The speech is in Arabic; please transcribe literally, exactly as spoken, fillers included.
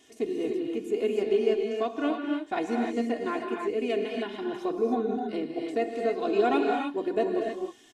في الكيدز اريا ديت فتره، فعايزين نتفق مع الكيدز اريا ان احنا هنوفر لهم بوكسات كده صغيره، وجبات